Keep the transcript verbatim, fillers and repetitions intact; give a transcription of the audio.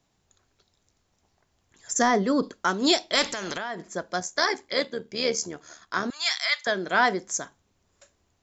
Салют, а мне это нравится, поставь эту песню, а мне это нравится.